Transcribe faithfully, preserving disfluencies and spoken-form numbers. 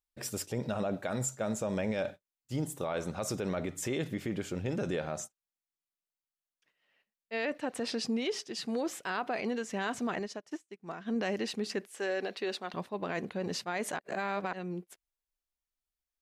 Das klingt nach einer ganz, ganzer Menge Dienstreisen. Hast du denn mal gezählt, wie viel du schon hinter dir hast? Äh, tatsächlich nicht. Ich muss aber Ende des Jahres mal eine Statistik machen. Da hätte ich mich jetzt äh, natürlich mal darauf vorbereiten können. Ich weiß, da war ähm,